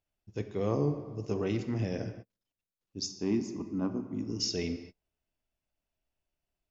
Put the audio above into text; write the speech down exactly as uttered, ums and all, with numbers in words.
The girl with the raven hair, his days would never be the same.